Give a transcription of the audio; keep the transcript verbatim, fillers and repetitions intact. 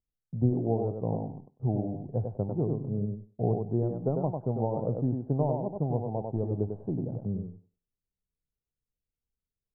det året de tog S M-guld. Mm. Och det, den matchen var, alltså finalmatchen var som att jag ville se. Mm.